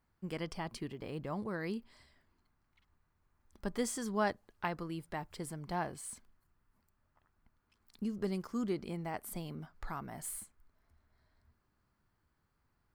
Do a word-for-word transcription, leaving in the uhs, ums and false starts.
and get a tattoo today. Don't worry. But this is what I believe baptism does. You've been included in that same promise.